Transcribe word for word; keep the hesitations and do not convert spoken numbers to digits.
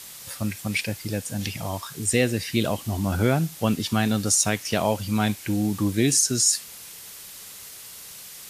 von, von Steffi letztendlich auch sehr, sehr viel auch nochmal hören. Und ich meine, und das zeigt ja auch, ich meine, du, du willst es